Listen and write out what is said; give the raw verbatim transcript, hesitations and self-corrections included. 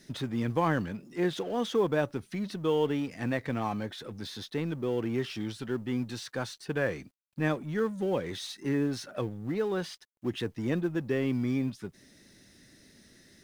to the environment, it's also about the feasibility and economics of the sustainability issues that are being discussed today. Now, your voice is a realist, which at the end of the day means that